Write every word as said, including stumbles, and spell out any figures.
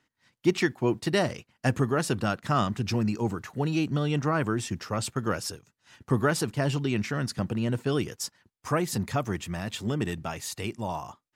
Get your quote today at Progressive dot com to join the over twenty-eight million drivers who trust Progressive. Progressive Casualty Insurance Company and Affiliates. Price and coverage match limited by state law.